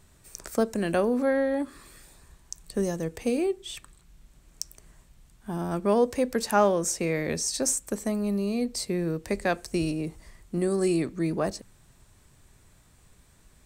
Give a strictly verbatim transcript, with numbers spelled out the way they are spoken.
flipping it over to the other page. Uh, roll of paper towels here is just the thing you need to pick up the newly re-wet